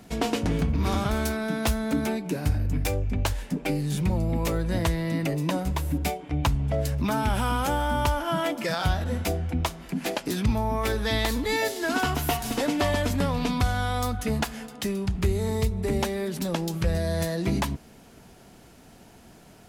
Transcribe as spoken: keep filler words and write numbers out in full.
My God is more than enough. My God is more than enough. And there's no mountain too big, there's no valley